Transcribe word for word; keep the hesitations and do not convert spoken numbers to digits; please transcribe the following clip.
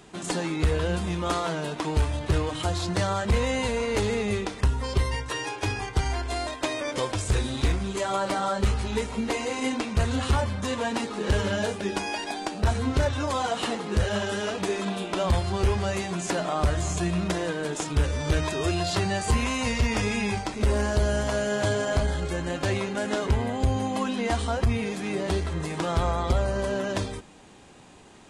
ايامي معاك وبتوحشني عليك. طب سلملي على عينيك الاتنين ده لحد ما نتقابل. مهما الواحد قابل عمره ما ينسى اعز الناس، لا ما تقولش نسيك. ياه ده انا دايما اقول يا حبيبي يا ريتني معاك.